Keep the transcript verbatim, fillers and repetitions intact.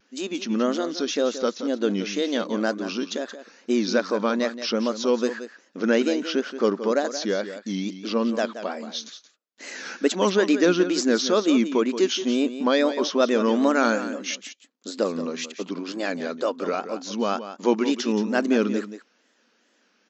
Dziwić mnożąco się ostatnio doniesienia o nadużyciach i zachowaniach przemocowych w największych korporacjach i rządach państw. Być może liderzy biznesowi i polityczni mają osłabioną moralność, zdolność odróżniania dobra od zła w obliczu nadmiernych